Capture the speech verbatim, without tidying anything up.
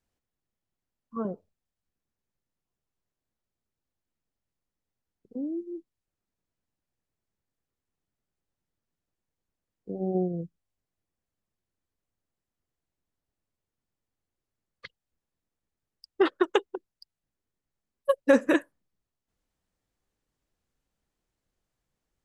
はい。うん。おー。